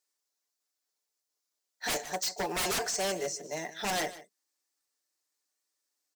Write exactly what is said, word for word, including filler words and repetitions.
はい、はちこ、まあ、約せんえんですね。はい。